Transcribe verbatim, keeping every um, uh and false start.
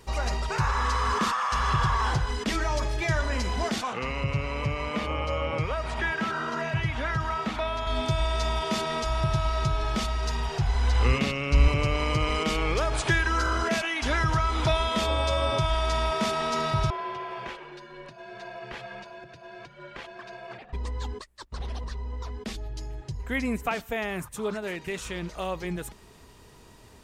You don't scare me. Uh, let's get ready to rumble. Uh, let's get ready to rumble. Greetings, fight fans, to another edition of In the